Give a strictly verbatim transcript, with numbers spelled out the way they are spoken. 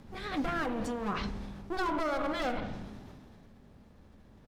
หน้าด้านจริงว่ะเงาเบอร์มันเลย